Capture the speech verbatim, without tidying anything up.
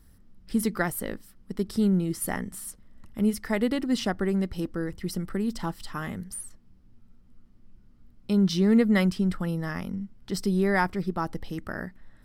He's aggressive, with a keen news sense, and he's credited with shepherding the paper through some pretty tough times. In June of nineteen twenty-nine, just a year after he bought the paper,